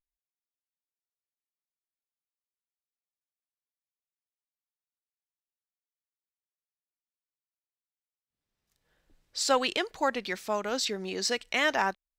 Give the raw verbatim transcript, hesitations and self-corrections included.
So we imported your photos, your music, and ad